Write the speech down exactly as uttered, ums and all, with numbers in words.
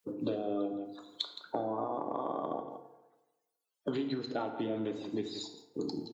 the uh, reduced R P M with, with